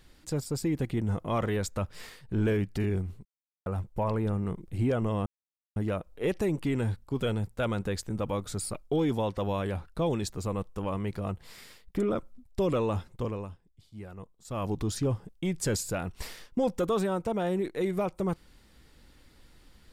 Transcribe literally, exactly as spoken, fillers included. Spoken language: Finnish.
Itse asiassa siitäkin arjesta löytyy paljon hienoa ja etenkin, kuten tämän tekstin tapauksessa, oivaltavaa ja kaunista sanottavaa, mikä on kyllä todella, todella hieno saavutus jo itsessään. Mutta tosiaan tämä ei, ei välttämättä